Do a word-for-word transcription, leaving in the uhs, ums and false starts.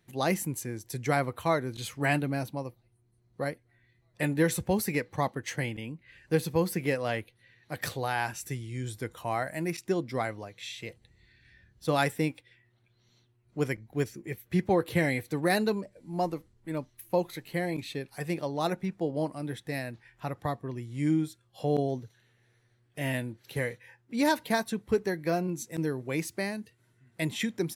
licenses to drive a car to just random ass mother, right? And they're supposed to get proper training. They're supposed to get like a class to use the car, and they still drive like shit. So I think with a with if people are carrying, if the random mother, you know, folks are carrying shit, I think a lot of people won't understand how to properly use, hold, and carry. You have cats who put their guns in their waistband and shoot them